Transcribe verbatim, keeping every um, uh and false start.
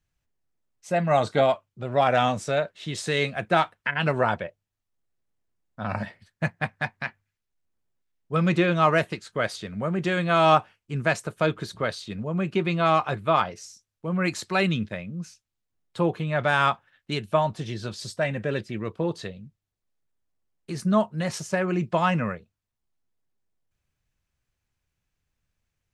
Semira's got the right answer. She's seeing a duck and a rabbit. All right. When we're doing our ethics question, when we're doing our investor focus question, when we're giving our advice, when we're explaining things, talking about the advantages of sustainability reporting, it's not necessarily binary.